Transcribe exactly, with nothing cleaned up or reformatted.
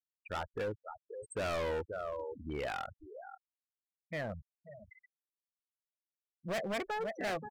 attractive. So, so yeah, yeah. Yeah. yeah. What, what about, what, uh,